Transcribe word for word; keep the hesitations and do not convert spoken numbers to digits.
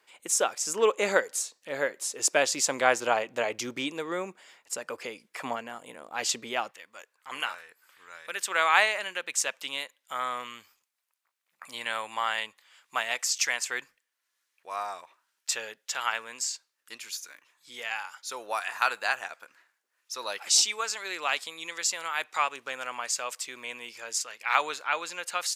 It sucks. It's a little, it hurts. It hurts. Especially some guys that I that I do beat in the room. It's like, okay, come on now, you know, I should be out there, but I'm not. Right, right. But it's whatever. I ended up accepting it. Um, you know, my my ex transferred. Wow. To to Highlands. Interesting. Yeah. So why? How did that happen? So like she wasn't really liking University of Illinois. I probably blame that on myself too, mainly because like I was I was in a tough